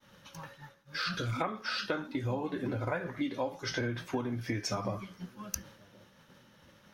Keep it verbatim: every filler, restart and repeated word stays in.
Stramm stand die Horde in Reih und Glied aufgestellt vor dem Befehlshaber.